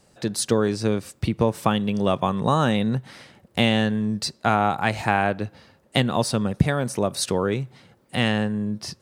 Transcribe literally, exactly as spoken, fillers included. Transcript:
stories of people finding love online. And uh, I had, and also my parents' love story. And